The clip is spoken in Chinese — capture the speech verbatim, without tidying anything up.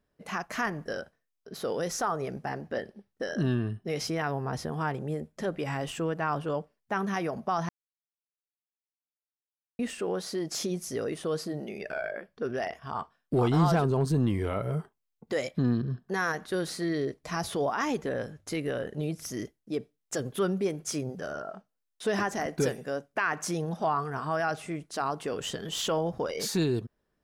他看的所谓少年版本的那个希腊罗马神话里面，特别还说到说，当他拥抱他，一说是妻子，有一说是女儿，对不对？好，我印象中是女儿。对，嗯，那就是他所爱的这个女子也整尊变金的了，所以他才整个大惊慌，然后要去找酒神收回。是，